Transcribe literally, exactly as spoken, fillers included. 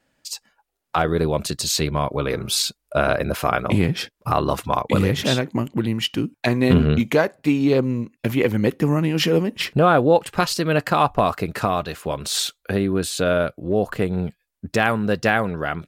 I really wanted to see Mark Williams uh, in the final. Yes. I love Mark Williams. Yes, I like Mark Williams too. And then mm-hmm. you got the, um, have you ever met the Ronnie O'Sullivan? No, I walked past him in a car park in Cardiff once. He was uh, walking down the down ramp